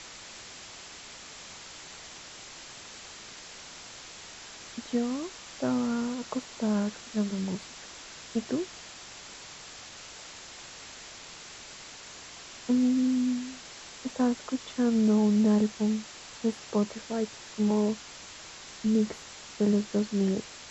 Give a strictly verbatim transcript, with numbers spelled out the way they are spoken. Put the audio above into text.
Yo estaba acostada escuchando música. ¿Y tú? Mm, estaba escuchando un álbum de Spotify que es como mix de los dos mil.